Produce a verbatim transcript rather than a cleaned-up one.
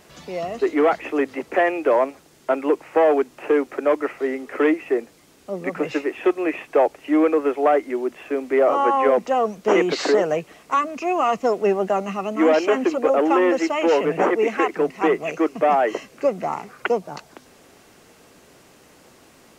yes. that you actually depend on and look forward to pornography increasing. Oh, because if it suddenly stopped, you and others like you would soon be out oh, of a job. Oh, don't be Hypocrite. silly. Andrew, I thought we were going to have a nice, sensible but a conversation, lazy bug, but we haven't, have we? Goodbye. Goodbye. Goodbye. Goodbye.